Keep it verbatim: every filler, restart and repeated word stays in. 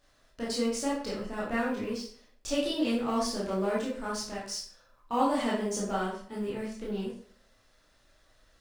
but to accept it without boundaries, taking in also the larger prospects, all the heavens above and the earth beneath.